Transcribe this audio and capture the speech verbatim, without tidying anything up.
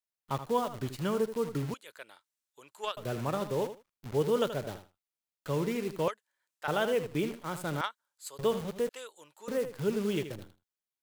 ᱟᱠᱚᱣᱟᱜ ᱵᱤᱪᱷᱱᱟᱹᱣ ᱨᱮᱠᱚ ᱰᱩᱵᱩᱡ ᱟᱠᱟᱱᱟ᱾ ᱩᱱᱠᱩᱣᱟᱜ ᱜᱟᱞᱢᱟᱨᱟᱣ ᱫᱚ ᱵᱚᱫᱚᱞ ᱟᱠᱟᱫᱟ᱾ ᱠᱟᱹᱣᱰᱤ ᱨᱮᱠᱚᱨᱰ ᱛᱟᱞᱟᱨᱮ ᱵᱤᱱ ᱟᱸᱥ ᱟᱱᱟᱜ ᱥᱚᱫᱚᱨ ᱦᱚᱛᱮᱛᱮ ᱩᱱᱠᱩ ᱨᱮ ᱜᱷᱟᱹᱞ ᱦᱩᱭ ᱟᱠᱟᱱᱟ᱾